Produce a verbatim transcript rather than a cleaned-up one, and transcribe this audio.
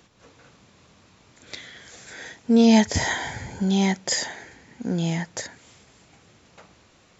нет нет нет